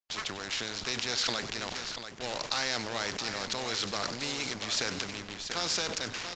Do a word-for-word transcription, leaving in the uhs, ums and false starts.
situations, they just kind of like, you know, well, I am right, you know, it's always about me, and you said the concept, and